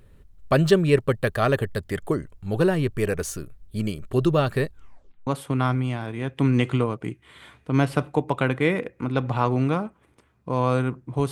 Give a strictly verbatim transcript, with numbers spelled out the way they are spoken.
பஞ்சம் ஏற்பட்ட காலகட்டத்திற்குள் முகலாயப் பேரரசு இனி பொதுவாக सुनामी आ रही है, तुम निकलो अभी। तो मैं सबको पकड़ के मतलब भागूंगा और हो